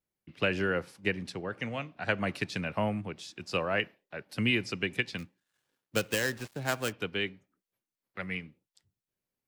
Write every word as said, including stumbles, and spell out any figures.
pleasure of getting to work in one. I have my kitchen at home, which it's all right. I, to me, it's a big kitchen. But there, just to have like the big, I mean,